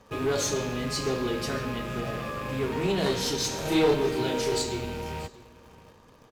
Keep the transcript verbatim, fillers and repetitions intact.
Wrestle in an N C double A tournament that the arena is just filled with electricity.